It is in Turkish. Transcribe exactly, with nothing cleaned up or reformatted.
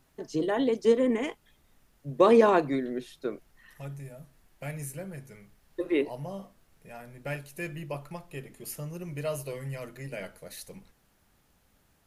Celal'le Ceren'e bayağı gülmüştüm. Hadi ya. Ben izlemedim. Tabii. Ama yani belki de bir bakmak gerekiyor. Sanırım biraz da ön yargıyla yaklaştım.